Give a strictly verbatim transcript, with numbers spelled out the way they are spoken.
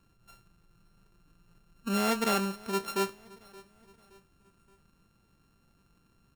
мелодрама включи